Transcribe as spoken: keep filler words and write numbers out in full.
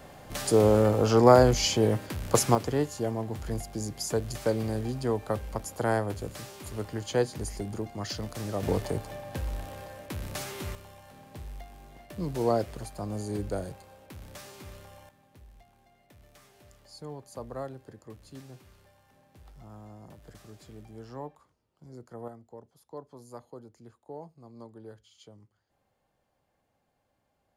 Желающие посмотреть, я могу, в принципе, записать детальное видео, как подстраивать этот выключатель, если вдруг машинка не работает. Ну, бывает, просто она заедает. Все, вот собрали, прикрутили, прикрутили движок и закрываем корпус. Корпус заходит легко, намного легче, чем